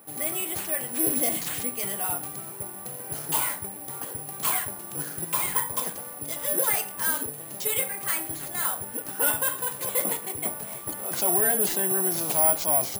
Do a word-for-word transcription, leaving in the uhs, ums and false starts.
Then you just sort of do this to get it off. This is like um two different kinds of snow. So we're in the same room as this hot sauce.